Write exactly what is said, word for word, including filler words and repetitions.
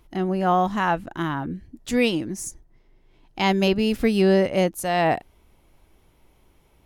and we all have um, dreams. And maybe for you, it's a